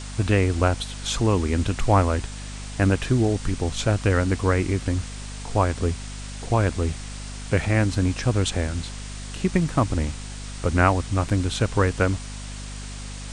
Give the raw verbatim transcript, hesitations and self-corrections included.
The day lapsed slowly into twilight, and the two old people sat there in the gray evening, quietly, quietly, their hands in each other's hands, keeping company, but now with nothing to separate them.